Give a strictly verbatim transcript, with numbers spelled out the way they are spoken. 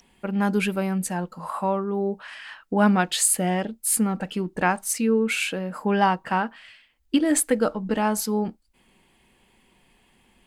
nadużywający alkoholu, łamacz serc, no taki utracjusz, y, hulaka. Ile z tego obrazu